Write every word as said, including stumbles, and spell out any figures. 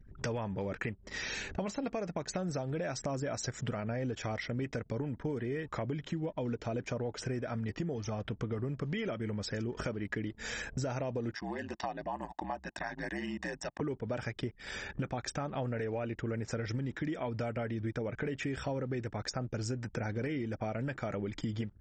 دوام به ورکړي. د افغانستان لپاره د پاکستان ځانګړي استازي آصف دراني له چهارشنبه تر پرون پورې کابل کې و او له طالب چارواکو سره د امنیتي موضوعاتو په ګډون په بیلابېلو مسایلو خبرې کړي. زهرا بلوچ ویل د طالبانو حکومت د ترهګرۍ د ځپلو په برخه کې له پاکستان او نړیوالې ټولنې سره ژمنې کړي او دا ډاډ دوی ته ورکړي چې خاور به د پاکستان پر ضد د ترهګرۍ لپاره نه کارول کیږي.